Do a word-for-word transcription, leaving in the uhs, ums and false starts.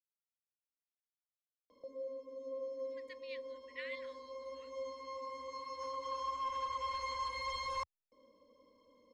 มันจะมีอย่างอื่นไม่ได้หรอ